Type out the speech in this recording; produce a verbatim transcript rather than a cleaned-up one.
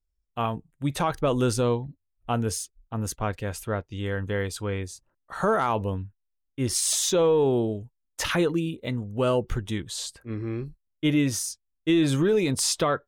Um, we talked about Lizzo on this on this podcast throughout the year in various ways. Her album is so tightly and well produced. Mm-hmm. It is it is really in stark